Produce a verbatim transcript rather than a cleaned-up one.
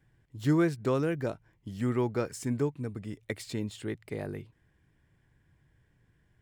U S ꯗꯣꯂꯔꯒ ꯌꯨꯔꯣꯒ ꯁꯤꯟꯗꯣꯛꯅꯕꯒꯤ exchange rate ꯀꯌꯥ ꯂꯩ?